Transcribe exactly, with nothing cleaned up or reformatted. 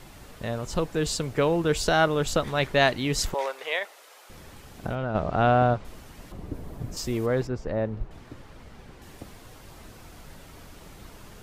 And let's hope there's some gold or saddle or something like that useful in here. I don't know. Uh, let's see, where's this end?